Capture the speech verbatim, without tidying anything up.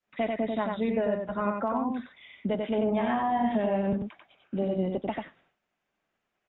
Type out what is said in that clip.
très, très chargé de, de rencontres, de plénières, euh, de, de, de parties